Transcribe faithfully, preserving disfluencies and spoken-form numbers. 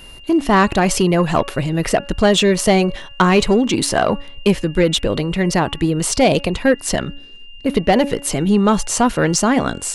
In fact, I see no help for him except the pleasure of saying, "I told you so," if the bridge building turns out to be a mistake and hurts him. If it benefits him, he must suffer in silence.